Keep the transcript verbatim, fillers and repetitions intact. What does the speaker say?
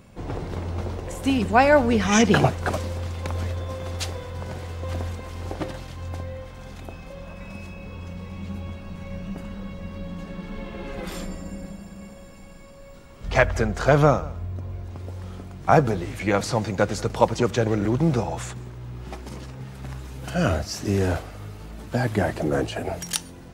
Steve, why are we hiding? Come on, come on. Captain Trevor, I believe you have something that is the property of General Ludendorff. Ah, it's the uh, bad guy convention.